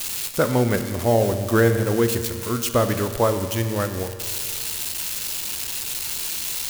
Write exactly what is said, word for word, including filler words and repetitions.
That moment in the hall when Gren had awakened him urged Bobby to reply with a genuine warmth.